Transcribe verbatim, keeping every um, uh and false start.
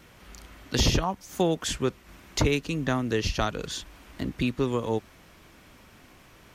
The shop folks were taking down their shutters, and people were opening.